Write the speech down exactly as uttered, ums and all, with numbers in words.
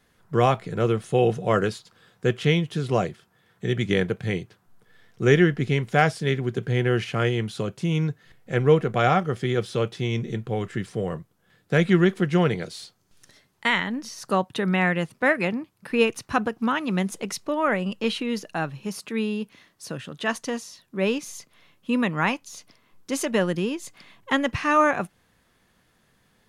Braque and other Fauve artists that changed his life, and he began to paint. Later he became fascinated with the painter Chaim Soutine and wrote a biography of Soutine in poetry form. Thank you, Rick, for joining us. And sculptor Meredith Bergen creates public monuments exploring issues of history, social justice, race, human rights, disabilities, and the power of